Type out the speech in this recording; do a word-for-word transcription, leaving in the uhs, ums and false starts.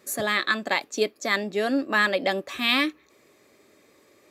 สลาอันตรจิตจันยนบานในดังท้า